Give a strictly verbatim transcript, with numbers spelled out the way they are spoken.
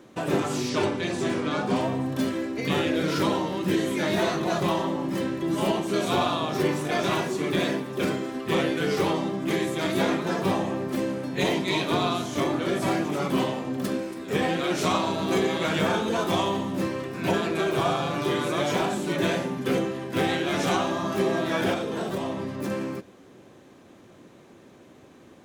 Chanter sur la bande, et le chant du gaillard d'avant montera jusqu'à la sonnette, et le chant du gaillard d'avant égayera sur le sacrement, et le chant du gaillard d'avant montera jusqu'à la sonnette, et le chant du gaillard d'avant.